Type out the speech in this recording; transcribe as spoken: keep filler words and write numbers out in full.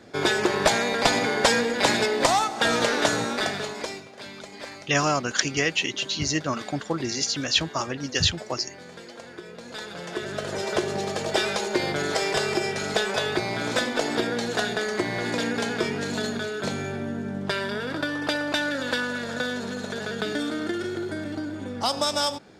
L'erreur de Krigage est utilisée dans le contrôle des estimations par validation croisée.